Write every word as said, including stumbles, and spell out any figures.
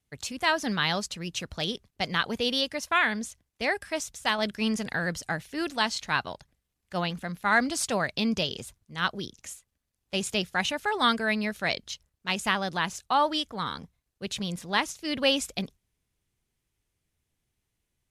For two thousand miles to reach your plate, but not with eighty acres Farms. Their crisp salad greens and herbs are food less traveled, going from farm to store in days, not weeks. They stay fresher for longer in your fridge. My salad lasts all week long, which means less food waste and